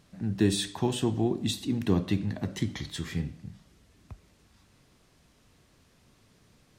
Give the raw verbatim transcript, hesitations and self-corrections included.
des Kosovo ist im dortigen Artikel zu finden.